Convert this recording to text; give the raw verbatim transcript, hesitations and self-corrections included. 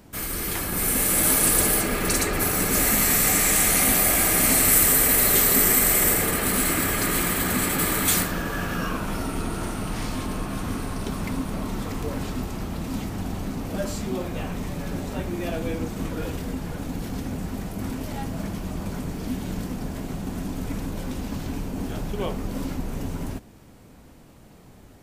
Let's see what we got. Looks like we got away with some good. Yeah, two over.